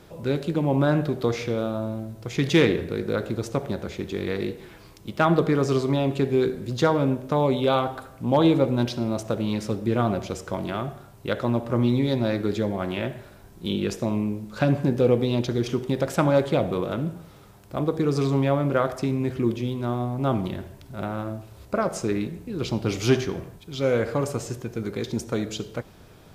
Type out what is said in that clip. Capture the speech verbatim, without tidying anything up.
Do jakiego momentu to się, to się dzieje, do, do jakiego stopnia to się dzieje. I, I tam dopiero zrozumiałem, kiedy widziałem to, jak moje wewnętrzne nastawienie jest odbierane przez konia, jak ono promieniuje na jego działanie i jest on chętny do robienia czegoś lub nie, tak samo jak ja byłem. Tam dopiero zrozumiałem reakcję innych ludzi na, na mnie w pracy i zresztą też w życiu, że Horse Assisted Education stoi przed takim